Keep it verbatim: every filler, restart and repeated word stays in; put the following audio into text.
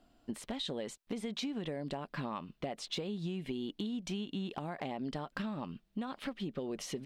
Specialist, visit Juvederm dot com. That's J U V E D E R M dot com. Not for people with severe